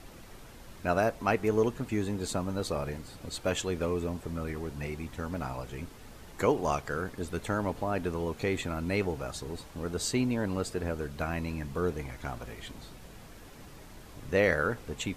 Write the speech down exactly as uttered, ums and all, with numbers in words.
Now that might be a little confusing to some in this audience, especially those unfamiliar with Navy terminology. Goat locker is the term applied to the location on naval vessels where the senior enlisted have their dining and berthing accommodations. There, the chief